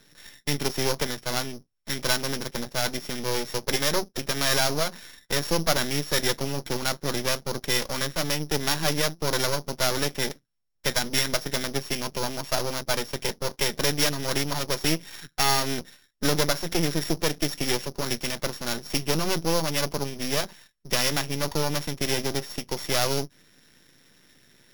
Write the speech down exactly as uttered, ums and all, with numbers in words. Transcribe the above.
intrusivos que me estaban entrando mientras que me estabas diciendo eso. Primero, el tema del agua, eso para mí sería como que una prioridad, porque honestamente, más allá por el agua potable, que, que también básicamente si no tomamos agua, me parece que porque tres días nos morimos, algo así, um, lo que pasa es que yo soy súper quisquilloso con la higiene personal. Si yo no me puedo bañar por un día, ya imagino cómo me sentiría yo de psicoseado